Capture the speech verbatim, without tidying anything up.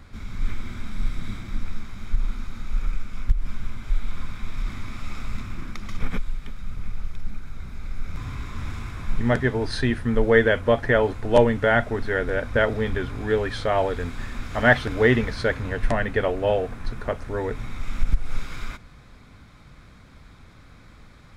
You might be able to see from the way that bucktail is blowing backwards there that that wind is really solid, and I'm actually waiting a second here trying to get a lull to cut through it.